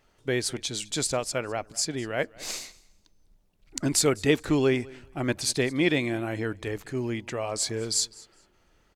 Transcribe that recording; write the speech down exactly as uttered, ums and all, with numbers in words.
base, which is just outside of Rapid City, right? And so Dave Cooley, I'm at the state meeting, and I hear Dave Cooley draws his